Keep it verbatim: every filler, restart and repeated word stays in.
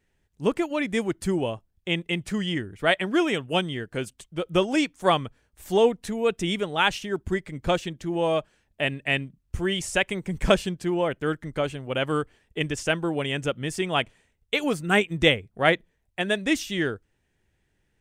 Look at what he did with Tua in, in two years, right? And really in one year, because the, the leap from flow Tua to even last year pre-concussion Tua and, and pre-second concussion Tua or third concussion, whatever, in December when he ends up missing, like, it was night and day, right? And then this year,